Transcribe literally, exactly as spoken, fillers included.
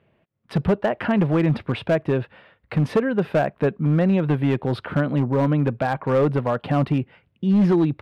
To put that kind of weight into perspective, consider the fact that many of the vehicles currently roaming the back roads of our county easily